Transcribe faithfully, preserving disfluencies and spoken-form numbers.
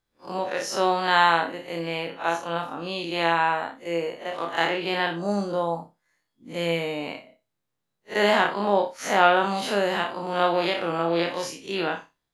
como persona, de tener paz con la familia, de, de aportar el bien al mundo, de, de dejar como, se habla mucho de dejar como una huella, pero una huella positiva.